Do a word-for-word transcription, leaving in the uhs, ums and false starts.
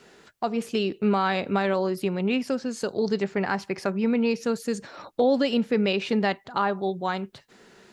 obviously my my role is human resources, so all the different aspects of human resources, all the information that I will want